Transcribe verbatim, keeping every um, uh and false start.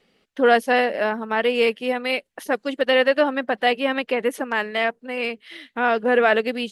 थोड़ा सा अ, हमारे ये है कि हमें सब कुछ पता रहता है, तो हमें पता है कि हमें कैसे संभालना है अपने अ, घर वालों के बीच